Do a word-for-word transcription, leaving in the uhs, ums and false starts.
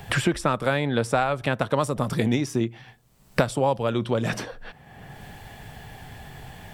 Tous ceux qui s'entraînent le savent, quand tu recommences à t'entraîner, c'est t'asseoir pour aller aux toilettes.